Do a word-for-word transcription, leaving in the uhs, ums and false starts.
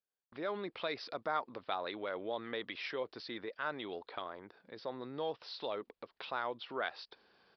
The only place about the valley where one may be sure to see the annual kind is on the north slope of Cloud's Rest,